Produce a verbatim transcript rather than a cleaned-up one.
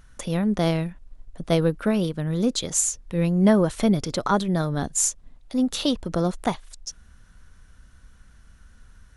here and there, but they were grave and religious, bearing no affinity to other nomads, and incapable of theft.